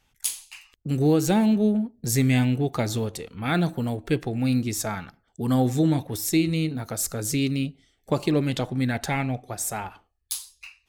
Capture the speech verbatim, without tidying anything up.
Nguo zangu zimeanguka zote, maana kuna upepo mwingi sana unaovuma kusini na kaskazini kwa kilomita kumi na tano kwa saa.